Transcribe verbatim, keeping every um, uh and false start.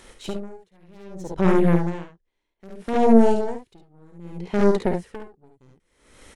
She moved her hands upon her lap, and finally lifted one and held her throat with it.